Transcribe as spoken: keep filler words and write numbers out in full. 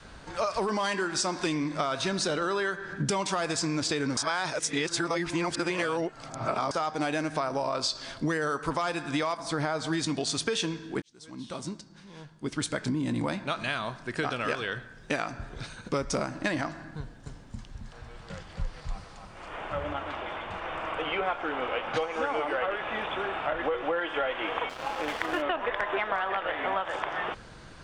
A reminder to something uh, Jim said earlier, don't try this in the state of Nevada. Uh, stop and identify laws where, provided that the officer has reasonable suspicion, which this one doesn't, with respect to me anyway. Not now. They could have done uh, it yeah. earlier. Yeah. But uh, anyhow. I will not remove it. You have to remove it. Go ahead and no, remove your I D. I refuse to. I refuse. Where, where is your I D? This is so good for camera. I love it. I love it.